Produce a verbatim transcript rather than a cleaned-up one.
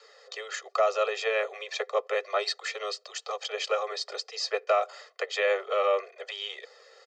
Ti už ukázali, že umí překvapit, mají zkušenost už toho předešlého mistrovství světa, takže uh, ví,